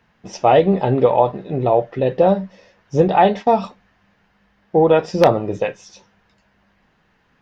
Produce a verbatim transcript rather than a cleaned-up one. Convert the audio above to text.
Die an Zweigen angeordneten Laubblätter sind einfach oder zusammengesetzt.